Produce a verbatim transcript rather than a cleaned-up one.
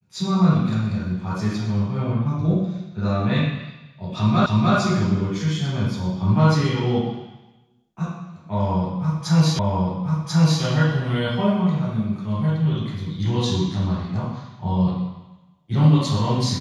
치마만 입게 하는 게 아니라 바지의 착용을 허용을 하고 그다음에 어 반바 반바지 교육을 출시하면서 반바지로 학 어 학창 시 어 학창 시절 활동을 허용하게 하는 그런 활동들도 계속 이루어지고 있단 말이에요. 어 이런 것처럼 지